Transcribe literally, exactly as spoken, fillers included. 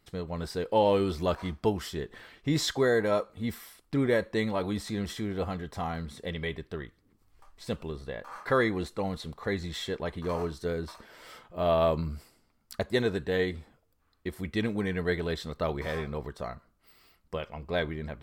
Smith want to say, oh, it was lucky. Bullshit. He squared up. He f- threw that thing like we see him shoot it a hundred times, and he made the three. Simple as that. Curry was throwing some crazy shit like he always does. Um, at the end of the day, if we didn't win it in regulation, I thought we had it in overtime. But I'm glad we didn't have